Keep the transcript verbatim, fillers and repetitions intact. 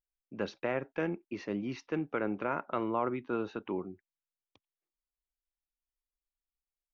Desperten i s'allisten per entrar en l'òrbita de Saturn.